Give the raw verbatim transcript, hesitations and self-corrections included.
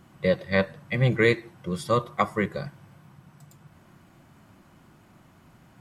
that had emigrated to South Africa.